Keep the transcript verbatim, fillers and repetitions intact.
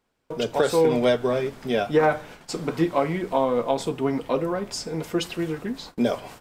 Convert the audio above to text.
The Preston Webb rite, yeah. Yeah, so, but the, are you uh, also doing other rites in the first three degrees? No.